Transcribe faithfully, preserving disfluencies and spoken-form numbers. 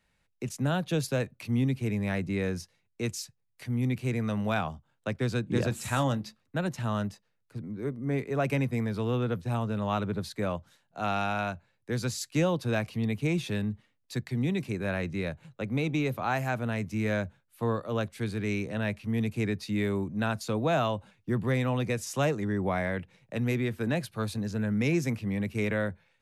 it's not just that communicating the ideas, it's communicating them well. Like there's a there's yes. a talent, not a talent, because like anything, there's a little bit of talent and a lot of bit of skill. Uh, there's a skill to that communication to communicate that idea. Like maybe if I have an idea for electricity and I communicate it to you not so well, your brain only gets slightly rewired. And maybe if the next person is an amazing communicator,